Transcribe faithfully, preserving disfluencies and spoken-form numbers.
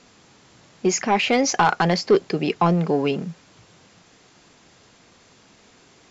Discussions are understood to be ongoing.